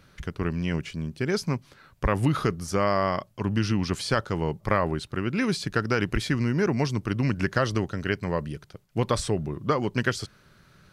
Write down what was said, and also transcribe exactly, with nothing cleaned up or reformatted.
которое мне очень интересно, про выход за рубежи уже всякого права и справедливости, когда репрессивную меру можно придумать для каждого конкретного объекта. Вот особую. Да, вот мне кажется,